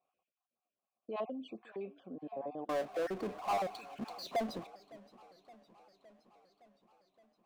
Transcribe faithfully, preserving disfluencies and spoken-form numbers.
The items retrieved from the area were of very good quality and expensive.